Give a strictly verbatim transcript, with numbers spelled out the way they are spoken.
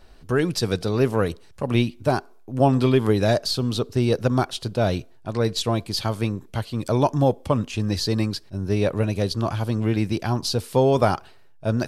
brute of a delivery. Probably that one delivery there sums up the uh, the match today. Adelaide Strikers having packing a lot more punch in this innings, and the uh, Renegades not having really the answer for that. Um,